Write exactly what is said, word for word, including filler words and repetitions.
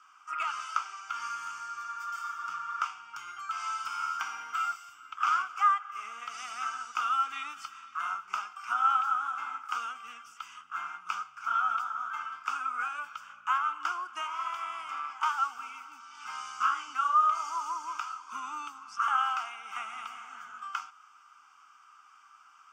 Together. I've got evidence. I've got confidence. I'm a conqueror. I know that I win. I know whose I am.